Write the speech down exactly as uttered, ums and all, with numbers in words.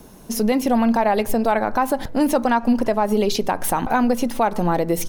Studenții români care aleg să întoarcă acasă, însă până acum câteva zile și taxam. Am găsit foarte mare deschidere